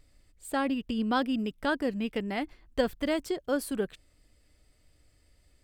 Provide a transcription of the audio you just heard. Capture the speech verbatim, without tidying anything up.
साढ़ी टीमा गी निक्का करने कन्नै दफतरै च असुरक्षा